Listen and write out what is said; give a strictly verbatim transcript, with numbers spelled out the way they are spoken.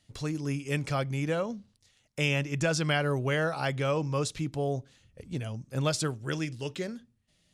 completely incognito, and it doesn't matter where I go. Most people, you know, unless they're really looking,